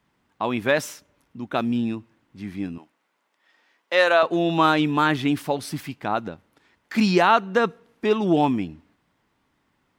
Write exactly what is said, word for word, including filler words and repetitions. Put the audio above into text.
ao invés do caminho divino. Era uma imagem falsificada, criada pelo homem.